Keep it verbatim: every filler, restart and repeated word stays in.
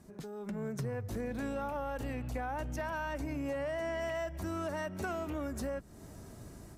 तो मुझे फिर और क्या चाहिए, तू है तो मुझे